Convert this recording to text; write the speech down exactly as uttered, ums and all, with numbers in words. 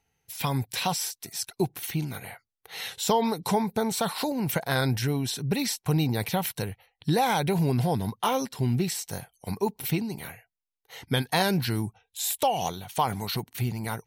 fantastisk uppfinnare. Som kompensation för Andrews brist på ninjakrafter lärde hon honom allt hon visste om uppfinningar. Men Andrew stal farmors uppfinningar